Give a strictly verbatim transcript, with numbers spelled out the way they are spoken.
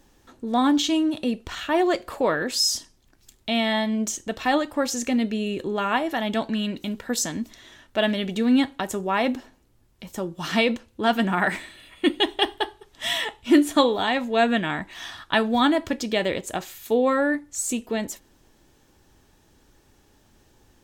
launching a pilot course, and the pilot course is going to be live, and I don't mean in person, but I'm going to be doing it. It's a Vibe, it's a Vibe webinar. It's a live webinar. I want to put together, it's a four sequence